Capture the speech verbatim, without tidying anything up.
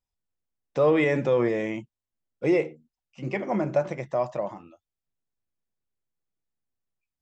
Todo bien, todo bien. Oye, ¿en qué me comentaste que estabas trabajando?